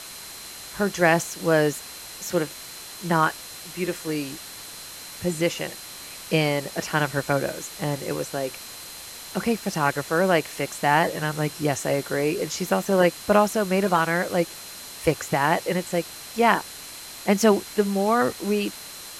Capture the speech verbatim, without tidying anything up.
her dress was sort of not beautifully positioned in a ton of her photos. And it was like, okay, photographer, like, fix that. And I'm like, yes, I agree. And she's also like, but also maid of honor, like, fix that. And it's like, yeah. And so the more we